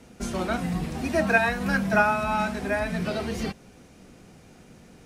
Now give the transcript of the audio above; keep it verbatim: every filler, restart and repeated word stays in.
Y te traen una entrada, te traen el plato principal.